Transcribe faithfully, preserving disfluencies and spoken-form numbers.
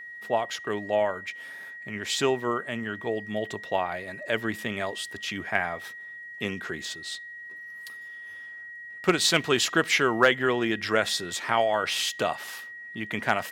flocks grow large, and your silver and your gold multiply, and everything else that you have increases. Put it simply, Scripture regularly addresses how our stuff, you can kind of